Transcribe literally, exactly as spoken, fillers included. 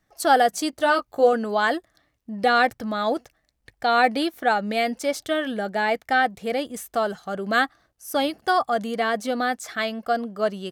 चलचित्र Cornwall, Dartmouth, Cardiff र Manchester लगायतका धेरै स्थलहरूमा संयुक्त अधिराज्यमा छायाङ्कन गरिएको छ।